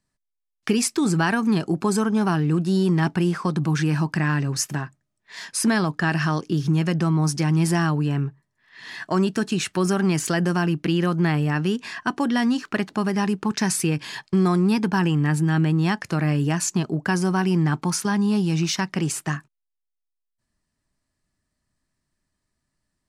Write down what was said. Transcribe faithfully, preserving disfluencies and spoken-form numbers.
Kristus varovne upozorňoval ľudí na príchod Božieho kráľovstva. Smelo karhal ich nevedomosť a nezáujem. Oni totiž pozorne sledovali prírodné javy a podľa nich predpovedali počasie, no nedbali na znamenia, ktoré jasne ukazovali na poslanie Ježiša Krista.